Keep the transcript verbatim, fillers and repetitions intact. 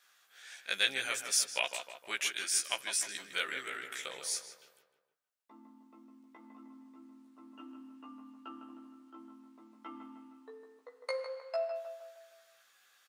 And then you have the spot, which is obviously very, very close.